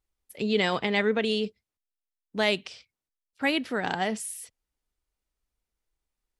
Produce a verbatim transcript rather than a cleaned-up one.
you know, and everybody like prayed for us.